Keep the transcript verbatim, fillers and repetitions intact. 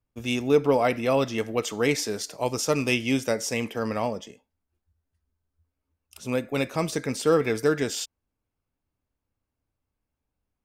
the liberal ideology of what's racist, all of a sudden they use that same terminology. So like when it comes to conservatives, they're just